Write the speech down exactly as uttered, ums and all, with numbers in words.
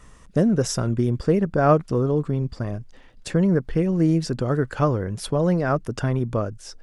Then the sunbeam played about the little green plant, turning the pale leaves a darker color and swelling out the tiny buds.